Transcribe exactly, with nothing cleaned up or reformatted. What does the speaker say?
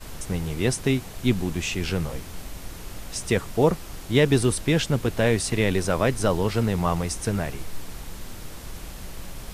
невестой и будущей женой. С тех пор я безуспешно пытаюсь реализовать заложенный мамой сценарий.